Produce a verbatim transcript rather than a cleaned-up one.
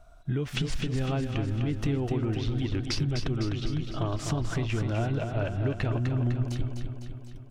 L'Office fédéral de météorologie et de climatologie a un centre régional à Locarno-Monti.